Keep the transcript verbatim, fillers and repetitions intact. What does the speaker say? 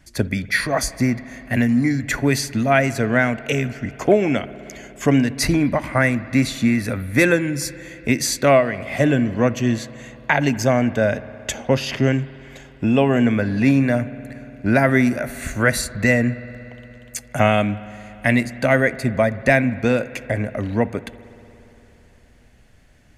to be trusted, and a new twist lies around every corner. From the team behind this year's Villains, it's starring Helen Rogers, Alexander Toshkin, Lauren Molina, Larry Fresden, um, and it's directed by Dan Burke and Robert